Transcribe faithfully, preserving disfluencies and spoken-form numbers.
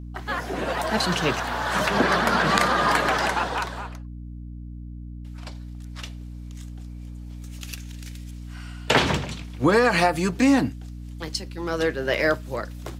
Have some cake. Where have you been? I took your mother to the airport.